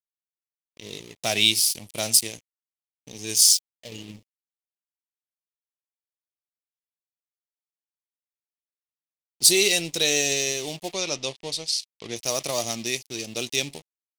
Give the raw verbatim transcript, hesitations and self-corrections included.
eh, París, en Francia. Entonces, ahí sí, entre un poco de las dos cosas, porque estaba trabajando y estudiando al tiempo.